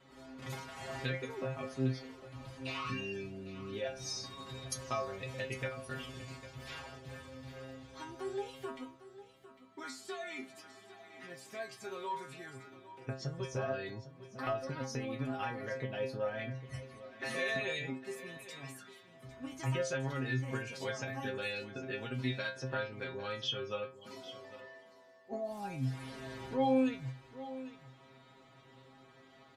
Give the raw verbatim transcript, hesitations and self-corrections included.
Did I get the houses? Mm, yes. Alright, Eddie go first. Unbelievable! We're saved! And it's thanks to the lot of you. That's upsetting. I was gonna say, even I recognize Ryan. Hey! This means to us. I guess everyone is British voice actor land. It wouldn't be that surprising that Ryan shows up. Ryan! Ryan! Ryan!